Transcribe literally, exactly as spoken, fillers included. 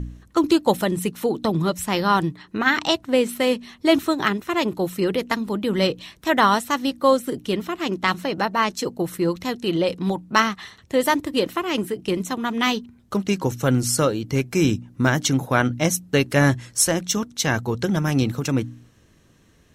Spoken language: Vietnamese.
Công ty cổ phần dịch vụ tổng hợp Sài Gòn, mã ét vê xê, lên phương án phát hành cổ phiếu để tăng vốn điều lệ. Theo đó, Savico dự kiến phát hành tám phẩy ba mươi ba triệu cổ phiếu theo tỷ lệ một ba, thời gian thực hiện phát hành dự kiến trong năm nay. Công ty cổ phần Sợi Thế Kỷ, mã chứng khoán ét tê ca sẽ chốt trả cổ tức năm hai nghìn không trăm mười tám.